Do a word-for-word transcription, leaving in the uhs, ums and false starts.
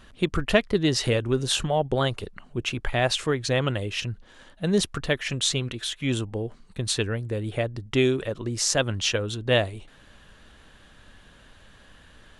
He protected his head with a small blanket, which he passed for examination, and this protection seemed excusable, considering that he had to do at least seven shows a day.